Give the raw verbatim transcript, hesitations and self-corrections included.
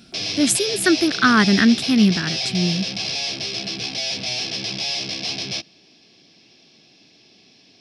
There seems something odd and uncanny about it to me.